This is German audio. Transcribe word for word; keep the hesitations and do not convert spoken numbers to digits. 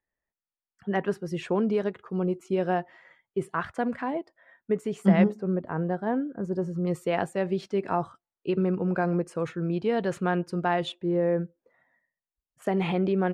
Und etwas, was ich schon direkt kommuniziere, ist Achtsamkeit mit sich selbst mhm. und mit anderen. Also das ist mir sehr, sehr wichtig, auch eben im Umgang mit Social Media, dass man zum Beispiel sein Handy man